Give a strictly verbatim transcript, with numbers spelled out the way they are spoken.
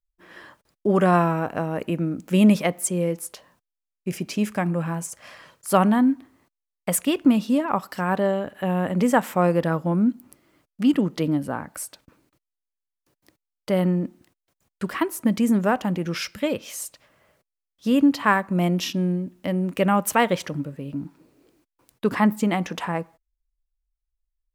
oder äh, eben wenig erzählst, wie viel Tiefgang du hast, sondern es geht mir hier auch gerade äh, in dieser Folge darum, wie du Dinge sagst. Denn du kannst mit diesen Wörtern, die du sprichst, jeden Tag Menschen in genau zwei Richtungen bewegen. Du kannst ihnen ein total